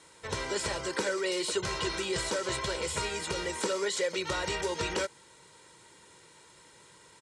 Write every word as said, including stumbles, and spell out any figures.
Let's have the courage so we can be a service, planting seeds when they flourish. Everybody will be nervous.